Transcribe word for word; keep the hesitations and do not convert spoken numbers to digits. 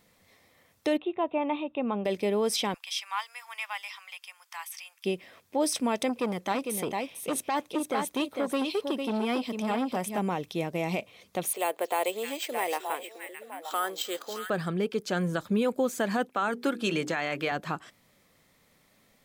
तुर्की का कहना है कि मंगल के रोज शाम के शिमाल में होने वाले हमले के मुतासरीन के पोस्टमार्टम के नताइज से इस बात की तस्दीक हो गई है कि कीमियाई हथियारों का इस्तेमाल किया गया है। तफसीलात बता रही हैं शुमाइला खान। खान शेखून पर हमले के चंद जख्मियों को सरहद पार तुर्की ले जाया गया था।